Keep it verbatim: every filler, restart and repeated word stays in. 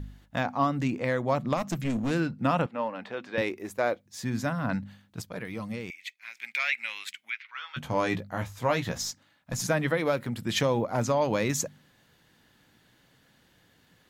uh, on the air. What lots of you will not have known until today is that Suzanne, despite her young age, has been diagnosed with rheumatoid arthritis. Uh, Suzanne, you're very welcome to the show as always.